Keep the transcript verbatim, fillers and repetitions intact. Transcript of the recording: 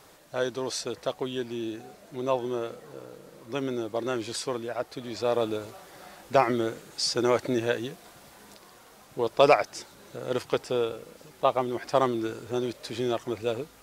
هذه دروس تقوية اللي منظمة ضمن برنامج الصورة اللي أعدته الوزارة لدعم السنوات النهائية، واطلعت رفقة الطاقم المحترم لثانوية التوجيهية رقم ثلاثة